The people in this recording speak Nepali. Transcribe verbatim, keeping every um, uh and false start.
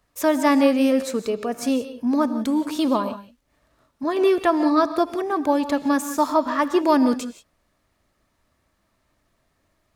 बक्सर जाने रेल छुटेपछि म दुःखी भएँ। मैले एउटा महत्त्वपूर्ण बैठकमा सहभागी बन्नु थियो।